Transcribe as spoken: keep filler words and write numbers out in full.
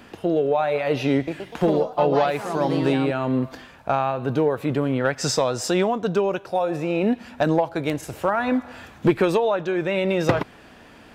pull away as you pull, pull away, away from, from the, the, um, uh, the door if you're doing your exercises. So you want the door to close in and lock against the frame, because all I do then is I